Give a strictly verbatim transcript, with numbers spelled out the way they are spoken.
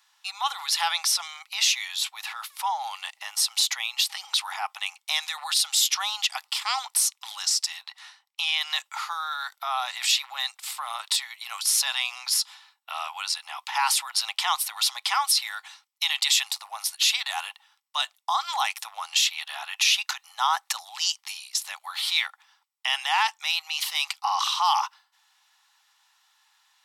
Your mother was having some issues with her phone, and some strange things were happening, and there were some strange accounts listed in her, uh, if she went from, to, you know, settings, uh, what is it now, passwords and accounts. There were some accounts here, in addition to the ones that she had added, but unlike the ones she had added, she could not delete these that were here. And that made me think, aha,